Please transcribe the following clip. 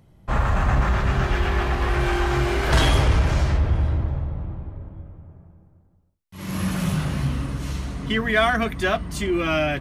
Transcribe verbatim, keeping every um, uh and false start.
Here we are hooked up to uh,